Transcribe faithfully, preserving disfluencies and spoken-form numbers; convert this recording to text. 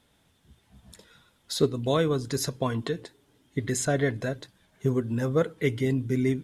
So the boy was disappointed. He decided that he would never again believe